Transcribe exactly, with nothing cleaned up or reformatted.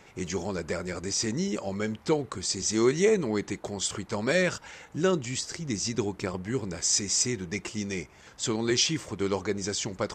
Et durant la dernière décennie, en même temps que ces éoliennes ont été construites en mer, l'industrie des hydrocarbures n'a cessé de décliner. Selon les chiffres de l'organisation patronale,